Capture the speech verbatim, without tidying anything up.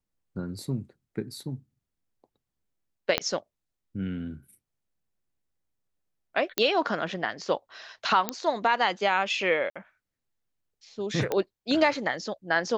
南宋的，北宋。北宋。嗯。哎，也有可能是南宋。唐宋八大家是苏轼，我应该是南宋，南宋